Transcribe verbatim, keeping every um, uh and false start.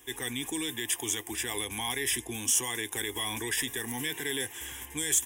De caniculă, deci cu zăpuceală mare și cu un soare care va înroși termometrele, nu este